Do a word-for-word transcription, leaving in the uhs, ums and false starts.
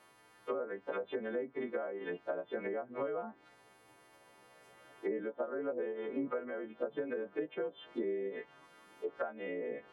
toda la instalación eléctrica y la instalación de gas nueva, eh, los arreglos de impermeabilización de los techos que están eh,